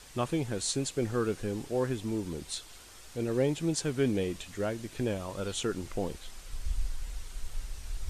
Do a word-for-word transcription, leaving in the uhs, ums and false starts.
Nothing has since been heard of him or his movements, and arrangements have been made to drag the canal at a certain point.